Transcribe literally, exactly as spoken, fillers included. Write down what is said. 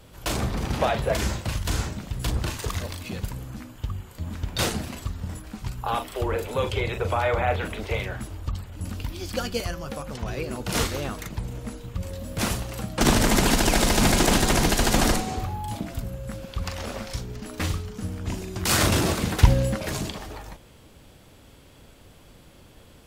Five seconds. Oh shit. Op four has located the biohazard container. Can you just go get out of my fucking way and I'll put it down?